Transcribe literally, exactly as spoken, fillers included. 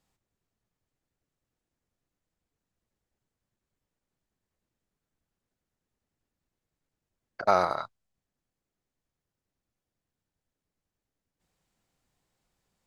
あ